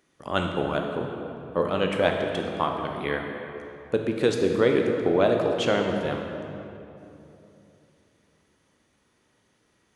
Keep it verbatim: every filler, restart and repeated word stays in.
unpoetical, or unattractive to the popular ear, but because the greater the poetical charm of them,